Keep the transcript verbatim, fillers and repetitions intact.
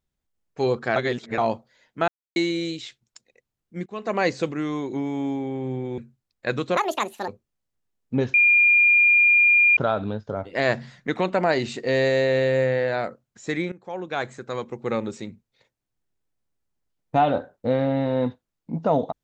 Pô, cara, é legal. Mas me conta mais sobre o, o... É doutorado, mestrado, você falou? Mestrado, mestrado. É, me conta mais. É... Seria em qual lugar que você tava procurando, assim? Cara, é, então,